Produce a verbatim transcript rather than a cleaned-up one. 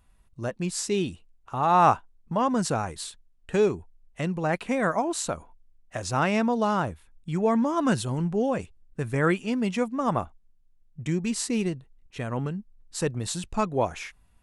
Let me see. Ah, Mama's eyes, too, and black hair also. As I am alive, you are Mama's own boy, the very image of Mama. Do be seated, gentlemen, said Missus Pugwash.